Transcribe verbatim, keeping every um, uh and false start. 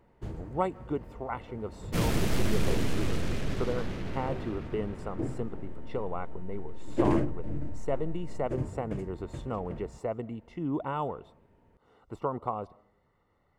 right good thrashing of snow in the city of Vancouver, so there had to have been some sympathy for Chilliwack when they were socked with seventy-seven centimeters of snow in just seventy-two hours. The storm caused